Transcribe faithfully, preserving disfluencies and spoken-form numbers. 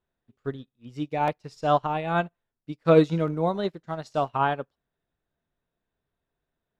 a pretty easy guy to sell high on because, you know, normally if you're trying to sell high on a